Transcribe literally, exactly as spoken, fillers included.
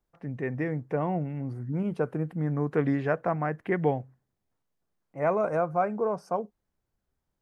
entendeu? Então, uns vinte a trinta minutos ali já tá mais do que bom. Ela, ela vai engrossar o